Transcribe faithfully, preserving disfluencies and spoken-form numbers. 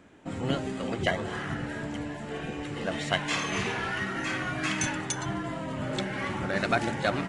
Nước không có chảy để làm sạch. Ở đây là bát nước chấm.